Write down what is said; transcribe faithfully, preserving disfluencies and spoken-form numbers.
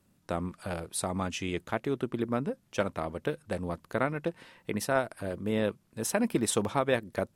තම් සමාජීය කටයුතු පිළිබඳ ජනතාවට දැනුවත් කරන්නට. එනිසා මෙය සැනකිලි ස්වභාවයක් ගත්